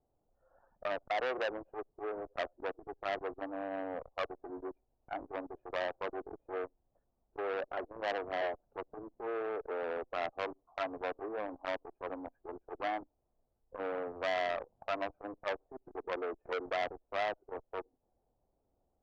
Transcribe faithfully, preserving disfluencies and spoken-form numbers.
قرار بر این شد که تحصیلاتی که سربازان حادثه دیده انجام بشه و افاده بشه که از این قرار هست کسایی که به هر حال خانواده اونها دچار مشکل شدن و خانه‌شون آسیب دیده بالای چهل درصد